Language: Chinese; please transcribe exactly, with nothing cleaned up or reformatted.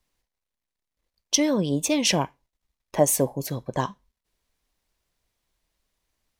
只有一件事儿，他似乎做不到。